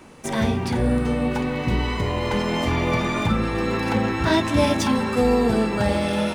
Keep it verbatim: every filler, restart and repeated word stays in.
I'd let you go away.